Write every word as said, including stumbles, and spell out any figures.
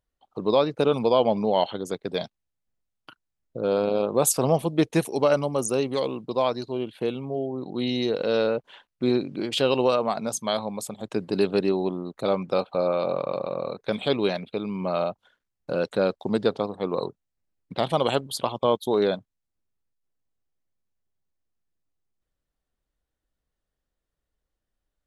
البضاعه دي تقريبا بضاعه ممنوعه او حاجه زي كده يعني. آه، بس فهم المفروض بيتفقوا بقى ان هم ازاي يبيعوا البضاعه دي طول الفيلم، وبيشغلوا بقى مع ناس معاهم مثلا حته دليفري والكلام ده. فكان حلو يعني فيلم، آه، ككوميديا بتاعته حلوه قوي. انت عارف انا بحب بصراحه طه دسوقي يعني.